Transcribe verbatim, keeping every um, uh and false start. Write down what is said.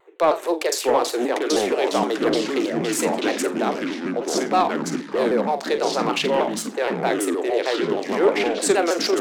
pas vocation à se faire mesurer par médiamétrie, c'est inacceptable. On ne peut pas euh, rentrer dans un marché publicitaire et pas accepter les règles du jeu. C'est la même chose